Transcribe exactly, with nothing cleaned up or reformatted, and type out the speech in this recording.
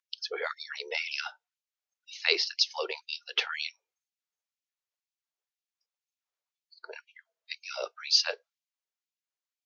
So we already made a face that's floating via the terrain. It's going to be a big uh, preset.